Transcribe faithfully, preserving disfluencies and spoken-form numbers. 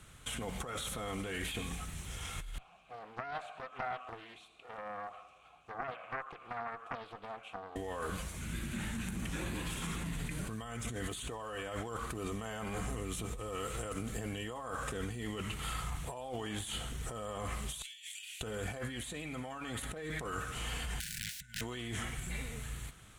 National Press Foundation. And last but not least, uh, the Wright Burkett-Miller Presidential Award. Reminds me of a story. I worked with a man who was uh, in New York, and he would always uh, say, "Have you seen the morning's paper?" We